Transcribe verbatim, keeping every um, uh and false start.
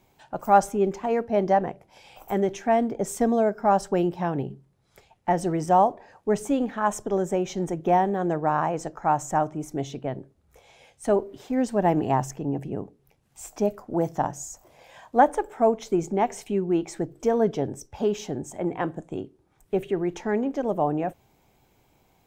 across the entire pandemic, and the trend is similar across Wayne County. As a result, we're seeing hospitalizations again on the rise across Southeast Michigan. So here's what I'm asking of you. Stick with us. Let's approach these next few weeks with diligence, patience, and empathy. If you're returning to Livonia